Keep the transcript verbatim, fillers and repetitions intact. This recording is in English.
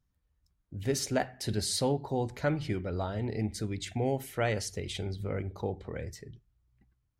This led to the so-called Kammhuber line, into which more Freya stations were incorporated.